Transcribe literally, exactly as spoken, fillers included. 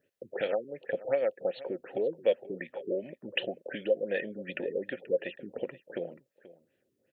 Keramik-Apparatskulptur war polychrom und trug Züge einer individuell gefertigten Produktion.